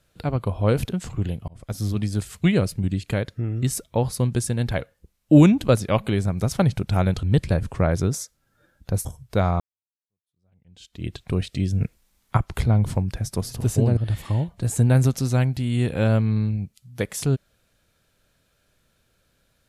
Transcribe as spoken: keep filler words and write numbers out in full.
aber gehäuft im Frühling auf. Also so diese Frühjahrsmüdigkeit mhm. ist auch so ein bisschen ein Teil. Und, was ich auch gelesen habe, das fand ich total interessant, Midlife-Crisis, dass da entsteht durch diesen Abklang vom Testosteron. Das sind dann bei der Frau? Das sind dann sozusagen die ähm, Wechsel